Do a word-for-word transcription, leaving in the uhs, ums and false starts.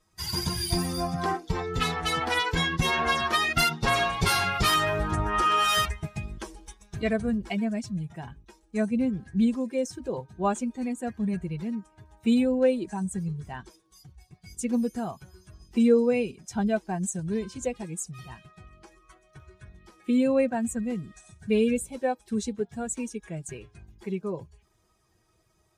여러분 안녕하십니까? 여기는 미국의 수도 워싱턴에서 보내드리는 브이오에이 방송입니다. 지금부터 브이오에이 저녁 방송을 시작하겠습니다. 브이오에이 방송은 매일 새벽 두 시부터 세 시까지 그리고